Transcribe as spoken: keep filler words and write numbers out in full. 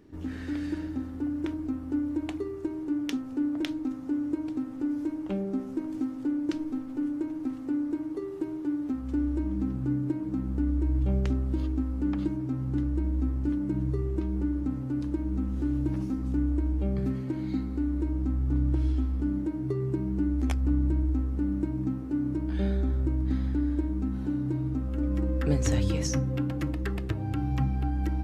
Mensajes.